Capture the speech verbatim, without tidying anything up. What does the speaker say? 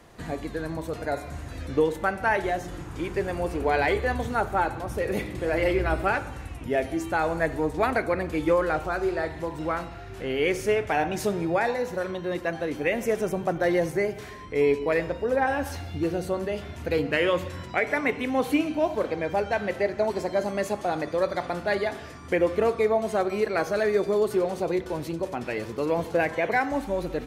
Aquí tenemos otras dos pantallas y tenemos igual, ahí tenemos una F A T, no sé, pero ahí hay una F A T y aquí está una Xbox One. Recuerden que yo la F A T y la Xbox One eh, S para mí son iguales, realmente no hay tanta diferencia. Estas son pantallas de eh, cuarenta pulgadas y esas son de treinta y dos. Ahorita metimos cinco porque me falta meter, tengo que sacar esa mesa para meter otra pantalla, pero creo que hoy vamos a abrir la sala de videojuegos y vamos a abrir con cinco pantallas. Entonces vamos a esperar a que abramos, vamos a